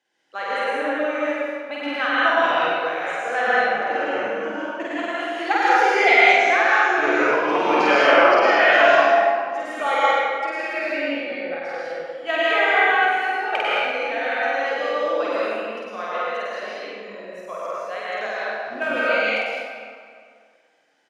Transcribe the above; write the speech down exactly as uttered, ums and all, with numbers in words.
Like, is there a way of making that not a progress? Well, that's what it is. That's what it is. Just like, just do an interview, actually. Yeah, Kira, that's the point, you know, and then it will always be easy to find it, potentially, in, in the spot today, but knowing it